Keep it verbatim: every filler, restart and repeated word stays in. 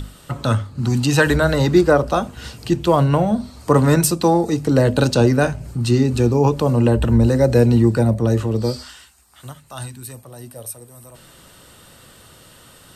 दूजी साइड इन्होंने यह भी करता कि तुहानू प्रोविंस तो एक लैटर चाहिए, जे जो तुहानू लैटर मिलेगा दैन यू कैन अपलाई फॉर द है ना, तां ही तुसीं अपलाई कर सकते हो।